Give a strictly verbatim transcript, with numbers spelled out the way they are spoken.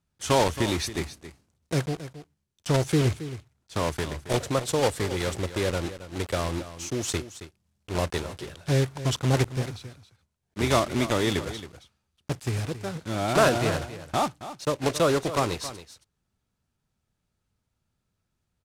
Zoofilisti. Eiku, eiku, zoofili. Zoofili. Onks mä zoofili, jos mä tiedän, mikä on susi latinan kielellä? Ei, koska mäkin tiedän sen. Mikä, mikä on ilves? Mä tiedetään. Mä en tiedä. Se on, mut se on joku kanis.